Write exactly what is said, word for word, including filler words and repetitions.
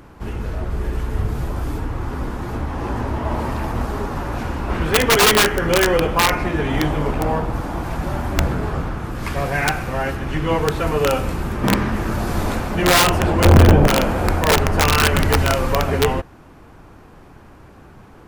Is anybody in here familiar with epoxies? Have you used them before? About half, all right. Did you go over some of the nuances with it and the, as far as the time and getting out of the bucket?